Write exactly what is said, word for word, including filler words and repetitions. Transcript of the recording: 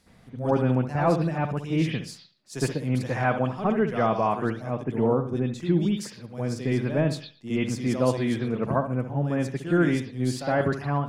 With more than one thousand applications, CISA aims to have one hundred job offers out the door within two weeks of Wednesday's event. The agency is also using the Department of Homeland Security's new cyber talent